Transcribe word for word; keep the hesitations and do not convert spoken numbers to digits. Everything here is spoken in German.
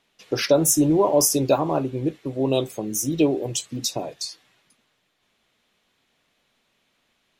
Bestand sie nur aus den damaligen Mitbewohnern von Sido und Be Tight.